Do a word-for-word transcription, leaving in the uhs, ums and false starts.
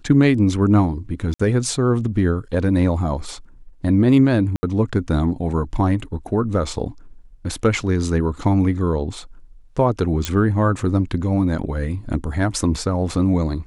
Two maidens were known because they had served the beer at an alehouse, and many men who had looked at them over a pint or quart vessel, especially as they were comely girls, thought that it was very hard for them to go in that way, and perhaps themselves unwilling.